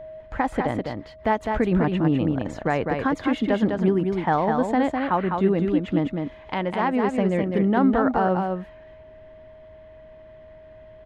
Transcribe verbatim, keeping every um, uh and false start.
precedent, precedent that's, that's pretty, pretty much meaningless, meaningless right? right? The Constitution, the Constitution doesn't, doesn't really tell, tell the Senate how to, how to do, do impeachment. impeachment. And as and Abby was saying, there, the number of